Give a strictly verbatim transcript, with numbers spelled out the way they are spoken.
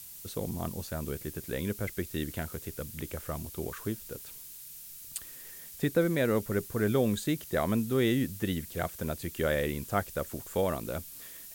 sommaren och sen då ett lite längre perspektiv kanske titta blicka framåt årsskiftet. Tittar vi mer då på det, på det långsiktiga, men då är ju drivkrafterna tycker jag är intakta fortfarande.